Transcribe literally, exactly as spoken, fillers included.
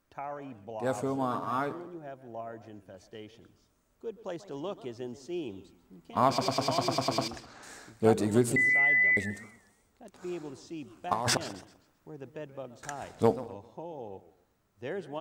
Der Firma Arsch. Leute, ich will es nicht sprechen. Arsch. So.